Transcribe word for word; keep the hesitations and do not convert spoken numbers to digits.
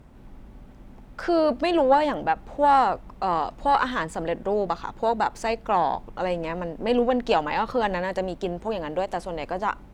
คือไม่รู้ว่าอย่างแบบพวกเอ่อพวกอาหารสำเร็จรูปอะค่ะพวกแบบไส้กรอกอะไรเงี้ยมันไม่รู้มันเกี่ยวไหมก็คืออันนั้นจะมีกินพวกอย่างนั้นด้วยแต่ส่วนใหญ่ก็จะ